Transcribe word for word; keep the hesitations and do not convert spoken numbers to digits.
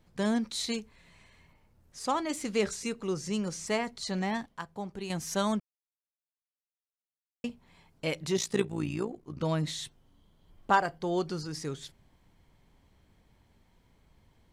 importante, só nesse versículozinho sete, né, a compreensão de, é, distribuiu dons para todos os seus